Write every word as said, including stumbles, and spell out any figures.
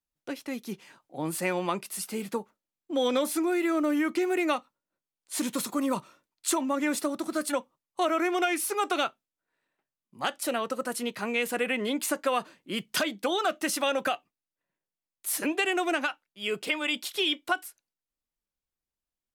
と一息温泉を満喫していると、ものすごい量の湯煙が。するとそこにはちょんまげをした男たちのあられもない姿が。マッチョな男たちに歓迎される人気作家は一体どうなってしまうのか。ツンデレ信長湯煙危機一髪。